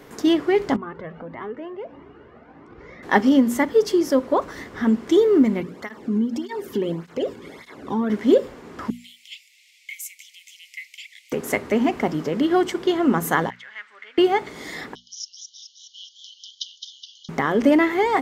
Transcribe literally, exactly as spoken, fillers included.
किए हुए टमाटर को डाल देंगे। अभी इन सभी चीज़ों को हम तीन मिनट तक मीडियम फ्लेम पे और भी भूनेंगे। ऐसे धीरे धीरे करके देख सकते हैं करी रेडी हो चुकी है, मसाला जो है वो रेडी है। डाल देना है